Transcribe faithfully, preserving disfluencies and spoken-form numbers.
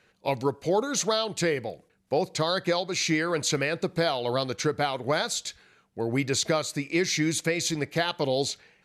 of Reporters Roundtable. Both Tariq El-Bashir and Samantha Pell are on the trip out west, where we discuss the issues facing the Capitals